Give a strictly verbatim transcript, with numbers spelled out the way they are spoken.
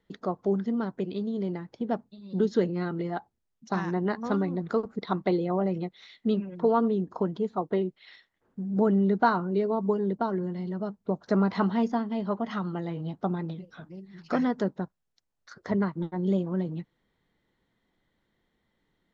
อิฐก่อปูนขึ้นมาเป็นไอ้นี่เลยนะที่แบบอืมดูสวยงามเลยอะศาค่ะลนั้นอะอ๋อสมัยนั้นก็คือทำไปแล้วอะไรเงี้ยมีอืเพราะว่ามมีคนที่เขาไปบนหรือเปล่าเรียกว่าบนหรือเปล่าหรืออะไรแล้วแบบบอกจะมาทำให้สร้างให้เขาก็ทำอะไรเงี้ยประมาณเนี้ยค่ะอืมก็ค่ะน่าจะแบบขนาดนั้นแล้วอะไรเงี้ย